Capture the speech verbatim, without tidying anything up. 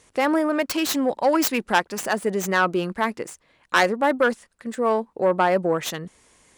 Family limitation will always be practiced as it is now being practiced, either by birth control or by abortion.